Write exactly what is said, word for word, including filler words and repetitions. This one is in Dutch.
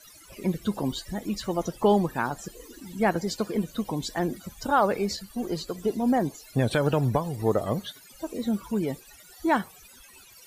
in de toekomst. Hè? Iets voor wat er komen gaat. Ja, dat is toch in de toekomst. En vertrouwen is, hoe is het op dit moment? Ja, zijn we dan bang voor de angst? Dat is een goeie. Ja,